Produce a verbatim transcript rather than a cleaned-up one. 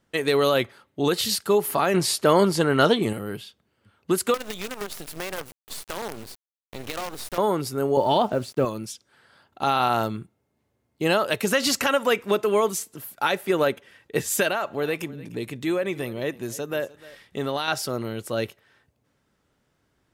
They were like, well, let's just go find stones in another universe. Let's go to the universe that's made of stones and get all the stones, and then we'll all have stones. Um, you know, because that's just kind of like what the world is, I feel like, is set up, where they could they could do anything, right? They said that in the last one, where it's like,